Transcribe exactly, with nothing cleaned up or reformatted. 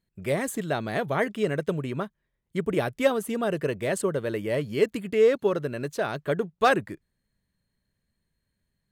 Case இல்லாம வாழ்க்கைய நடத்த முடியுமா? இப்படி அத்தியாவசியமா இருக்குற கேஸோட விலைய ஏத்திக்கிட்டே போறத நெனச்சா கடுப்பா இருக்கு.